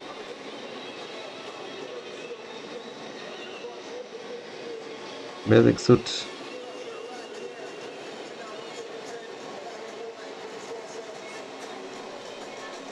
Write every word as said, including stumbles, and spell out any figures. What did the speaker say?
Basic suit.